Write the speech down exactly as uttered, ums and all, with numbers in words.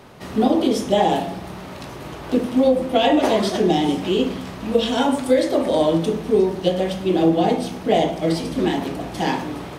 Notice that to prove crime against humanity, you have first of all to prove that there's been a widespread or systematic attack.